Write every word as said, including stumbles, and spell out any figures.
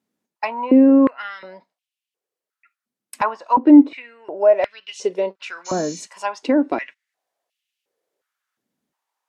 I knew um, I was open to whatever this adventure was because I was terrified.